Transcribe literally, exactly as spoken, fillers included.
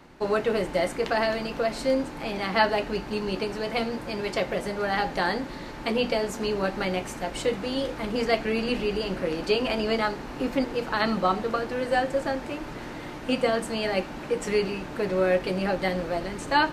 over to his desk if I have any questions, and I have like weekly meetings with him in which I present what I have done, and he tells me what my next step should be, and he's like really really encouraging. And even I'm even if I'm bummed about the results or something, he tells me like it's really good work and you have done well and stuff.